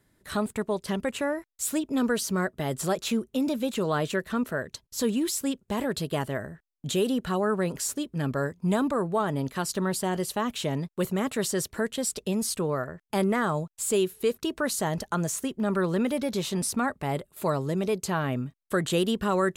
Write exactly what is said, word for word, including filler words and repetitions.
Comfortable temperature? Sleep Number Smart Beds let you individualize your comfort so you sleep better together. J D Power ranks Sleep Number number one in customer satisfaction with mattresses purchased in-store. And now, save fifty percent on the Sleep Number Limited Edition Smart Bed for a limited time. For J D Power